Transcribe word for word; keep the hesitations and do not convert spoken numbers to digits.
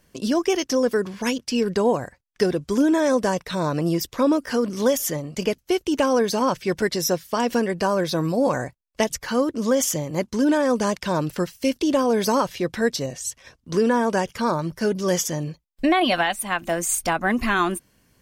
you'll get it delivered right to your door. Go to Blue Nile dot com and use promo code LISTEN to get fifty dollars off your purchase of five hundred dollars or more. That's code LISTEN at Blue Nile dot com for fifty dollars off your purchase. Blue Nile dot com, code LISTEN. Many of us have those stubborn pounds